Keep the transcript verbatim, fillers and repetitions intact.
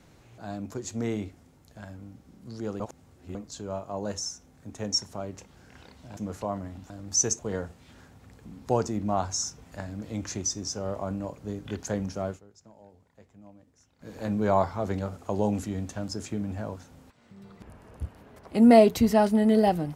um, which may um, really point to a, a less intensified uh, farming um, system where body mass um, increases are, are not the, the prime driver. It's not all economics. And we are having a, a long view in terms of human health. In May two thousand eleven,